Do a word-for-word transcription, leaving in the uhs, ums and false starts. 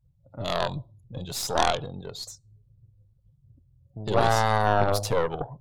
um, and just slide and just it, wow. was, it was terrible.